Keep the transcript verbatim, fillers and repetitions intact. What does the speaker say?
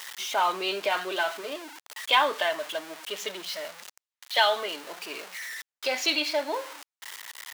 Chowmein क्या बोला आपने? क्या होता है मतलब वो कैसी डिश है? Chowmein, okay. कैसी डिश है वो?